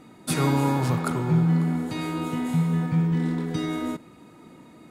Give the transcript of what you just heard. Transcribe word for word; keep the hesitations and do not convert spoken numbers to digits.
Все вокруг